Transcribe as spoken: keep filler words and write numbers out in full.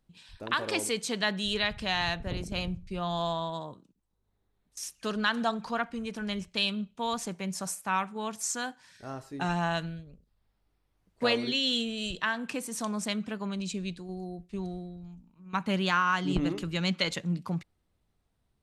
Tanta Anche roba. se c'è da dire che, per esempio, s- tornando ancora più indietro nel tempo, se penso a Star Wars, Ah, sì, ehm, cavoli. quelli, anche se sono sempre, come dicevi tu, più materiali, perché Mhm. ovviamente cioè, il